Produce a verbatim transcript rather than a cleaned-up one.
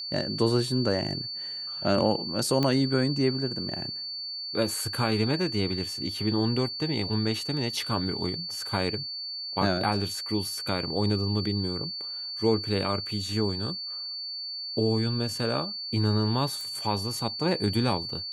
Yani dozajını da yani. Yani o mesela ona iyi bir oyun diyebilirdim yani. Ve Skyrim'e de diyebilirsin. iki bin on dörtte mi on beşte mi ne çıkan bir oyun Skyrim. Bak Evet. Elder Scrolls Skyrim oynadın mı bilmiyorum. Roleplay R P G oyunu. O oyun mesela inanılmaz fazla sattı ve ödül aldı.